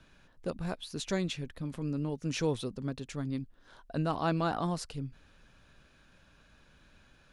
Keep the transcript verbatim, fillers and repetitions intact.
that perhaps the stranger had come from the northern shores of the Mediterranean, and that I might ask him.